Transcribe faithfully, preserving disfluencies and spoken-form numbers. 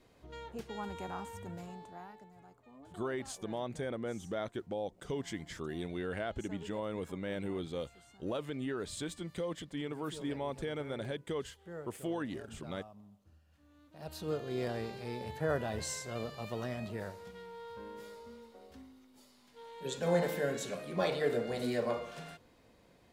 People want to get off the main drag, and they're like, well, greats, the Montana men's basketball coaching tree, and we are happy to be joined with a man who was a eleven-year assistant coach at the University of Montana and then a head coach for four years. From night. Um, absolutely a, a paradise of, of a land here. There's no interference at all. You might hear the whinny of a